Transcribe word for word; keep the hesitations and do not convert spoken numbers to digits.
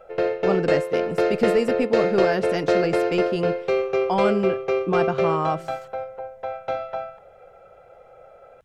one of the best things, because these are people who are essentially speaking on my behalf